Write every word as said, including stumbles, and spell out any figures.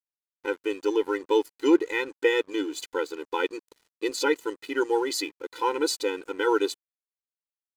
have been delivering both good and bad news to President Biden. Insight from Peter Morici, economist and emeritus